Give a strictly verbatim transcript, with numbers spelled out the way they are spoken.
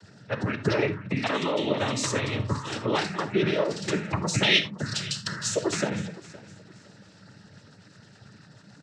Every day, I know what I'm saying. Like my video, I'm saying. So simple.